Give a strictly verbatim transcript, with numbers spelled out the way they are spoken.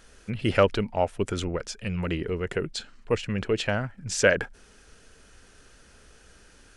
He helped him off with his wet and muddy overcoat, pushed him into a chair, and said,